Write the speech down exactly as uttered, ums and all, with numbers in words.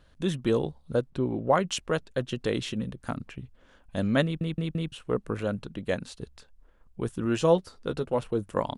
This bill led to widespread agitation in the country, and many N I P S were presented against it, with the result that it was withdrawn.